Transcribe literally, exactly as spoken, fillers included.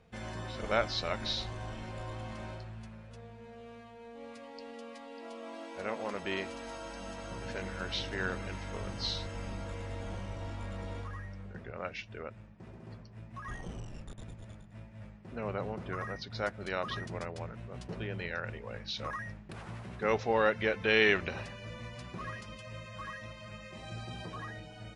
So that sucks. I don't want to be within her sphere of influence. There we go, that should do it. No, that won't do it. That's exactly the opposite of what I wanted, but we'll be in the air anyway, so... Go for it, get daved!